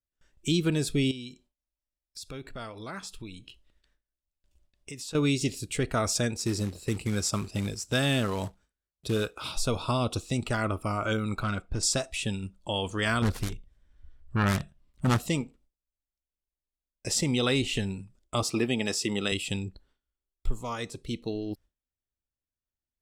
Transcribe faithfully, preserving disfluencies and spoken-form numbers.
even as we spoke about last week, it's so easy to trick our senses into thinking there's something that's there, or to so hard to think out of our own kind of perception of reality. Right. And I think a simulation, us living in a simulation, provides people